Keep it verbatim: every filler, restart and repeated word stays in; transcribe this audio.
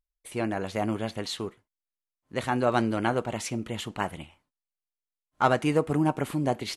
a las llanuras del sur, dejando abandonado para siempre a su padre. Abatido por una profunda tristeza,